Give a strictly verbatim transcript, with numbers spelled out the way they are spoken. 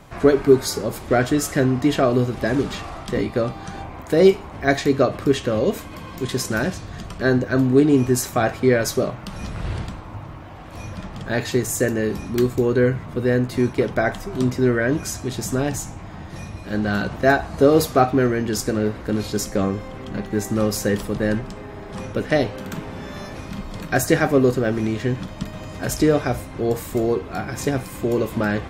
great books of grudges can dish out a lot of damage. There you go. They actually got pushed off, which is nice, and I'm winning this fight here as well. I actually send a move order for them to get back to, into the ranks, which is nice. And uh, that those Bachmann Rangers gonna gonna just go, like there's no save for them. But hey, I still have a lot of ammunition. I still have all four. I still have four of my